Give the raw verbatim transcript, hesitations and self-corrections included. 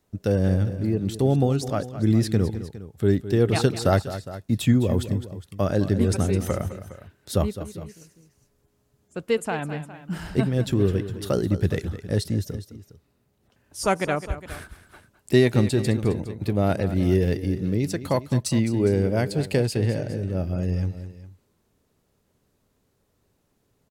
Der bliver den store målstreg, vi lige skal nå. Fordi det har du ja. selv sagt i tyve afsnit, og alt det, vi har snakket før. Så. Så det tager jeg med. Ikke mere tuderi. Træd i de pedaler. Jeg stiger sted. Suck it up. Det jeg kom til at tænke på, det var, at vi er i den metakognitive øh, værktøjskasse her, eller... Øh,